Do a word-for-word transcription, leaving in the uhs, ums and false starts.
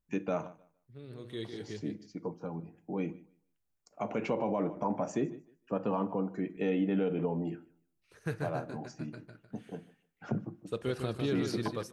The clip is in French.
C'est tard. Hmm, ok, ok, C'est ok. c'est- c'est comme ça, oui. Oui. Après, tu vas pas voir le temps passer. Tu vas te rendre compte que, eh, il est l'heure de dormir. Voilà, donc c'est Ça peut être un piège c'est- aussi, les c'est- passe